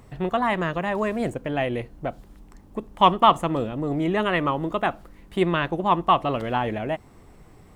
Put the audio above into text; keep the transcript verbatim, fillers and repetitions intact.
มึงก็ไลน์มาก็ได้เว้ยไม่เห็นจะเป็นไรเลยแบบกูพร้อมตอบเสมอมึงมีเรื่องอะไรเมามึงก็แบบพิมพ์มากูก็พร้อมตอบตลอดเวลาอยู่แล้วแหละ